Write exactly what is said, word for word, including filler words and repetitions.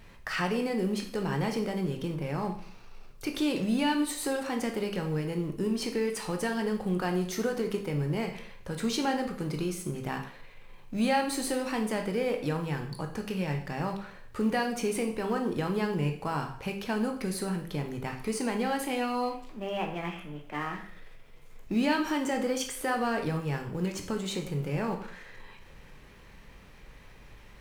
가리는 음식도 많아진다는 얘기인데요. 특히 위암 수술 환자들의 경우에는 음식을 저장하는 공간이 줄어들기 때문에 더 조심하는 부분들이 있습니다. 위암 수술 환자들의 영양 어떻게 해야 할까요? 분당 재생병원 영양내과 백현욱 교수와 함께합니다. 교수님 안녕하세요. 네, 안녕하십니까. 위암 환자들의 식사와 영양 오늘 짚어주실 텐데요.